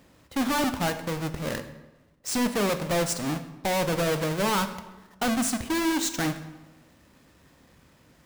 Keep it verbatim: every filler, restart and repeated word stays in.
To Hyde Park they repaired. Sir Philip boasting, all the way they walked, of the superior strength